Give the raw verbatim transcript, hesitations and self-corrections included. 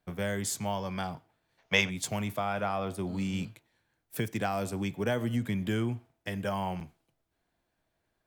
a very small amount, maybe twenty-five dollars a week, fifty dollars a week, whatever you can do. And um,